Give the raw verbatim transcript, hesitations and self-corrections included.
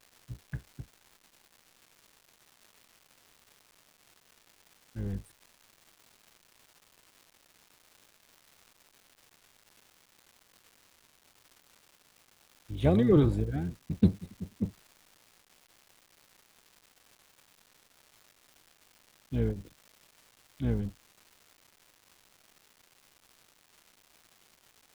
Evet. Yanıyoruz ya. Evet. Evet.